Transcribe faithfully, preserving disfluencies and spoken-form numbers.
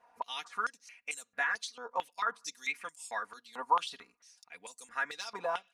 Oxford and a Bachelor of Arts degree from Harvard University. I welcome Jaime Davila